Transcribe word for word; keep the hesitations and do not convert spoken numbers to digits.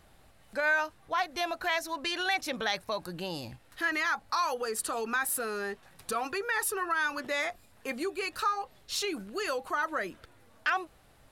Girl, white Democrats will be lynching black folk again. Honey, I've always told my son, don't be messing around with that. If you get caught, she will cry rape. I'm